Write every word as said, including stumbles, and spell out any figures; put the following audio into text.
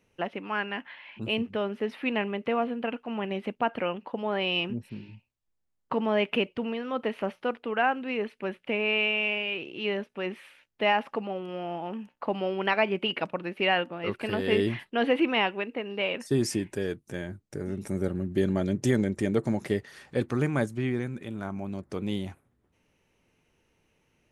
la semana. Ujú, Entonces, finalmente vas a entrar como en ese patrón como de ujú. como de que tú mismo te estás torturando y después te y después te das como como una galletica por decir algo. Es que Ok. no sé, no sé si me hago entender. Sí, sí, te, te, te debo entender muy bien, mano. Entiendo, entiendo como que el problema es vivir en, en la monotonía.